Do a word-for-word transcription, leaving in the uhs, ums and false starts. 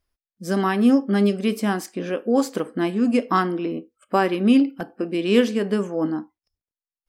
Заманил на негритянский же остров на юге Англии, в паре миль от побережья Девона.